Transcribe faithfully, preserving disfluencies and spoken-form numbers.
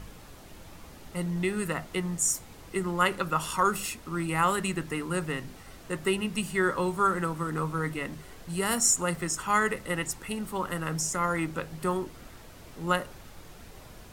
and knew that in in light of the harsh reality that they live in, that they need to hear over and over and over again, yes, life is hard and it's painful and I'm sorry, but don't let